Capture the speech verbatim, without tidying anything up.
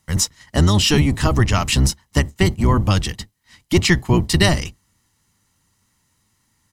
and they'll show you coverage options that fit your budget. Get your quote today